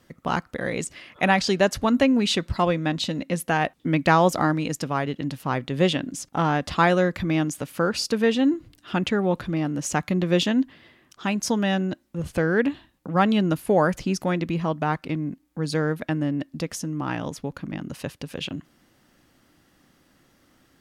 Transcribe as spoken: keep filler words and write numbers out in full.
blackberries. And actually, that's one thing we should probably mention is that McDowell's army is divided into five divisions. Uh, Tyler commands the first division. Hunter will command the second division. Heintzelman the third. Runyon the fourth. He's going to be held back in reserve. And then Dixon Miles will command the fifth division.